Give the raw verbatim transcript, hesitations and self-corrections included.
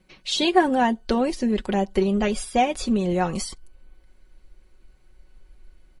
chegando a dois vírgula trinta e sete milhões.